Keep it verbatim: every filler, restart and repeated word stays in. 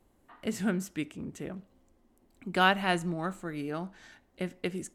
is who I'm speaking to. God has more for you. If if he's